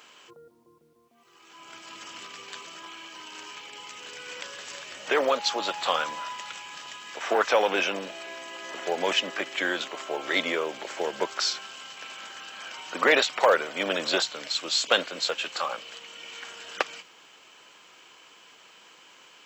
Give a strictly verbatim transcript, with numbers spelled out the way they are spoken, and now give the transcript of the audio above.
There once was a time, before television, before motion pictures, before radio, before books, the greatest part of human existence was spent in such a time.